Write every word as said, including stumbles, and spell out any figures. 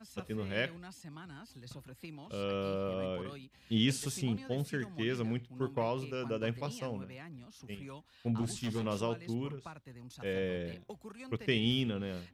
Batendo recorde. Uh, e isso, sim, com certeza, muito por causa da, da, da inflação, né? Tem combustível nas alturas, é, proteína, né?